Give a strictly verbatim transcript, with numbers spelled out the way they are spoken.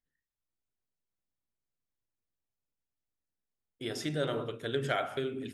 يا سيدي انا ما بتكلمش على الفيلم.